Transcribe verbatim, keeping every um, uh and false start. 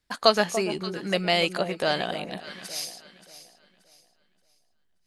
Las cosas así de de médicos y toda la vaina.